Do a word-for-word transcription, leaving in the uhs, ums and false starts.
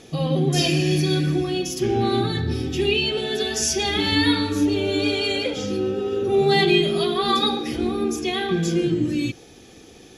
Always a points to one. Dreamers are selfish when it all comes down to it.